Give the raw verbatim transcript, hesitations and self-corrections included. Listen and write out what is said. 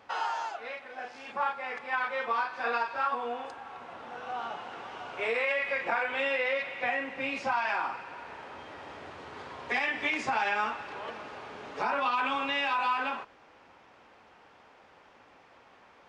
एक लतीफा कह के आगे बात चलाता हूँ। एक घर में एक टाइम पीस आया, टाइम पीस आया, घर वालों ने